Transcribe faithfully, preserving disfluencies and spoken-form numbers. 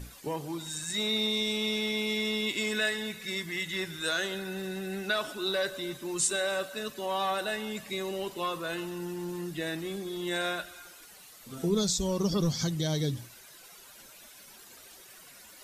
وهزي إليك بجذع النخلة تساقط عليك رطبا جنيا. ولا سو روح روح حقاقا